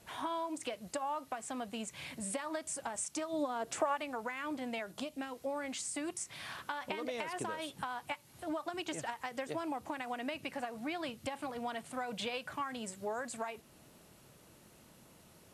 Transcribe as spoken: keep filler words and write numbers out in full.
homes, get dogged by some of these zealots uh, still uh, trotting around in their Gitmo orange suits. Uh, well, and as I, uh, well, let me just, yeah. uh, there's yeah. one more point I want to make, because I really definitely want to throw Jay Carney's words right